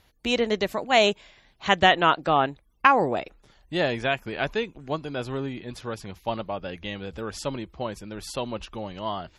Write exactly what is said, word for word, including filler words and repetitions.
be it in a different way, had that not gone our way. Yeah, exactly. I think one thing that's really interesting and fun about that game is that there were so many points and there was so much going on.